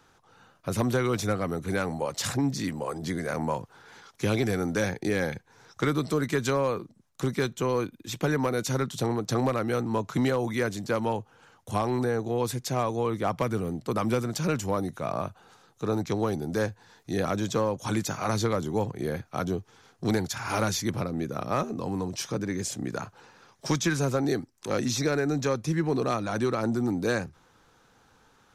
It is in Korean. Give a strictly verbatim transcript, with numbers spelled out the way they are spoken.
한 삼, 사 개월 지나가면 그냥 뭐 찬지 뭔지 그냥 뭐 그렇게 하게 되는데, 예. 그래도 또 이렇게 저 그렇게 저 십팔 년 만에 차를 또 장만, 장만하면 뭐 금이야 오기야 진짜 뭐 광내고 세차하고 이렇게 아빠들은 또 남자들은 차를 좋아하니까 그런 경우가 있는데, 예, 아주 저 관리 잘 하셔가지고, 예, 아주 운행 잘 하시기 바랍니다. 너무너무 축하드리겠습니다. 구칠사사 님, 아, 이 시간에는 저 티비 보느라 라디오를 안 듣는데,